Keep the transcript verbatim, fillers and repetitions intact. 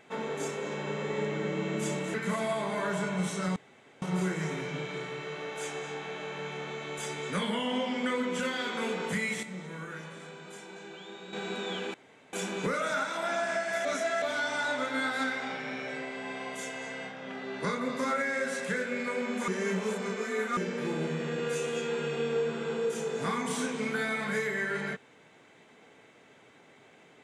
Cars in the south way. No home, no job, no peace, no rest. Well, the highway was alive and I, but nobody's kidding, nobody will let it go. I'm sitting down here.